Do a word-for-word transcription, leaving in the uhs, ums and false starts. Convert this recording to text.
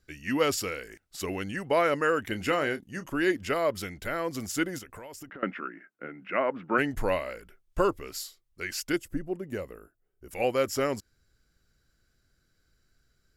the U S A. So when you buy American Giant, you create jobs in towns and cities across the country. And jobs bring pride. Purpose. They stitch people together. If all that sounds